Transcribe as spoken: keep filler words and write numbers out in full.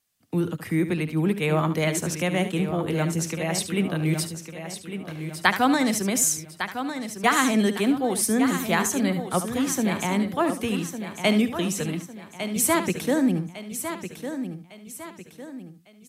ud og købe lidt julegaver, om det altså skal være genbrug, eller om det skal være splinter nyt. Der er kommet en sms. Jeg har handlet genbrug siden halvfjerdserne, og priserne er en brøkdel af nypriserne. Især beklædning. Især beklædning. Især beklædning.